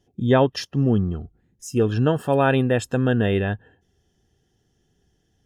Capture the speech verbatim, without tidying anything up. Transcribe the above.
e ao testemunho. Se eles não falarem desta maneira,